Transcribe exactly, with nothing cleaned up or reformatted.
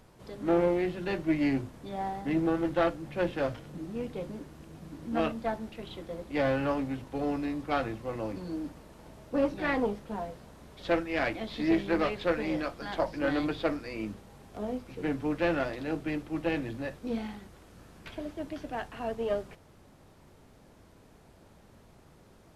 Didn't Mum used to live with you. Yeah. Me, Mum and Dad and Tricia. You didn't. Mum well, and Dad and Tricia did. Yeah, and I was born in Granny's, wasn't I? Mm. Where's yeah. Granny's, Clive? seventy-eight. Yeah, she used to live up seventeen up the That's top, you know, right. number seventeen. Oh, it's been pulled down, you know, being pulled down, isn't it? Yeah. Tell us a bit about how the old